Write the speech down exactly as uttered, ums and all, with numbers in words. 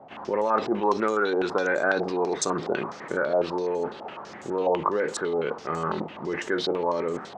what a lot of people have noted is that it adds a little something. It adds a little, a little grit to it, um, which gives it a lot of